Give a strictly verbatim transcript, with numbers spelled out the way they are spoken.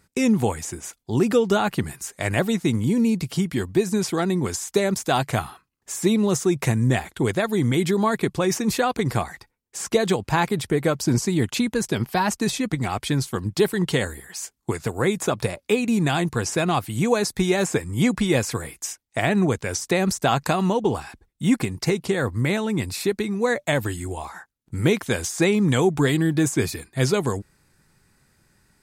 Invoices, legal documents, and everything you need to keep your business running with Stamps dot com. Seamlessly connect with every major marketplace and shopping cart. Schedule package pickups and see your cheapest and fastest shipping options from different carriers, with rates up to eighty-nine percent off U S P S and U P S rates. And with the Stamps dot com mobile app, you can take care of mailing and shipping wherever you are. Make the same no-brainer decision as over